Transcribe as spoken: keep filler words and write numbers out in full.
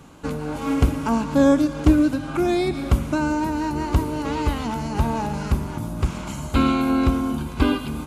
I heard it through the grapevine.